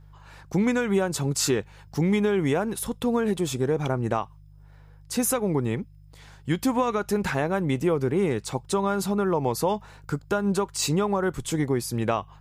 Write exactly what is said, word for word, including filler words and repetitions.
국민을 위한 정치, 국민을 위한 소통을 해주시기를 바랍니다. 칠사공구님, 유튜브와 같은 다양한 미디어들이 적정한 선을 넘어서 극단적 진영화를 부추기고 있습니다.